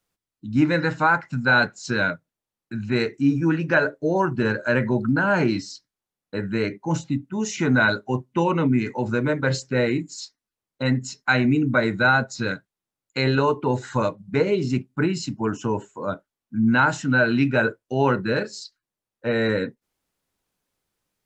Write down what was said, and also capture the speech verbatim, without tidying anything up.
given the fact that uh, the E U legal order recognizes uh, the constitutional autonomy of the member states, and I mean by that uh, a lot of uh, basic principles of uh, national legal orders, uh,